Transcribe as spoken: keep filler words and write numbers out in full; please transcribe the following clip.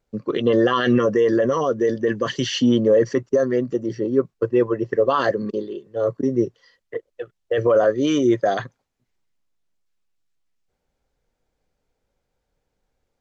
in cui- nell'anno del, no, del, del vaticinio, effettivamente dice io potevo ritrovarmi lì, no? Quindi eh, avevo la vita.